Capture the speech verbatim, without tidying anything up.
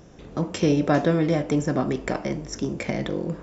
okay but I don't really have things about makeup and skincare though